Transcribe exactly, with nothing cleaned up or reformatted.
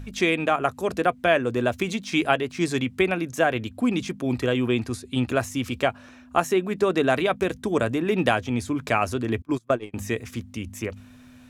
vicenda, la Corte d'Appello della F I G C ha deciso di penalizzare di quindici punti la Juventus in classifica, a seguito della riapertura delle indagini sul caso delle plusvalenze fittizie.